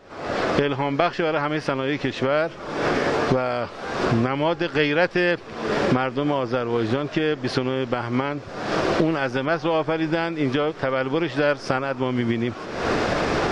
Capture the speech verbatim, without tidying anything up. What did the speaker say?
الهام بخش برای همه صنایع کشور و نماد غیرت مردم آذربایجان که بیست و نه بهمن اون عظمت رو آفریدن. اینجا تبلورش در صنعت ما می‌بینیم.